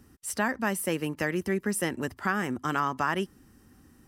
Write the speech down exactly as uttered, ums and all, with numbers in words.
Start by saving thirty-three percent with Prime on all body,